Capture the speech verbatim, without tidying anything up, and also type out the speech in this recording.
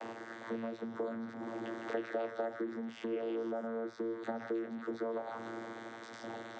The most important point is that factories in Shea, Lenoresu, factory in Kuzola.